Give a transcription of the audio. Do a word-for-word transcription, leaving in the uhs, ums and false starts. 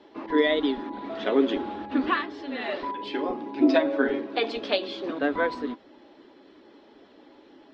Creative. Challenging. Compassionate. Mature. Contemporary. Educational. Diversity.